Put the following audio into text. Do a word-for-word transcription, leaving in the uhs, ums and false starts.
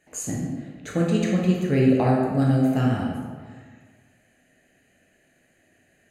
twenty twenty-three A R C one oh five.